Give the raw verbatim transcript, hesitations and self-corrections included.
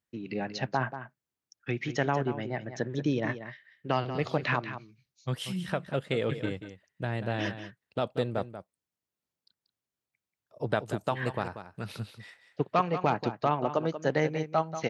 สี่ เดือนใช่เปล่าเฮ้ยพี่จะเล่าดีไหมเนี่ยมันจะไม่ดีนะนอนไม่ควรทำโอเคครับโอเคโอเคได้ได้เราเป็นแบบโอ้แบบถูกต้องดีกว่าถูกต้องดีกว่าถูกต้องแล้วก็ไม่จะได้ไม่ต้องเสีย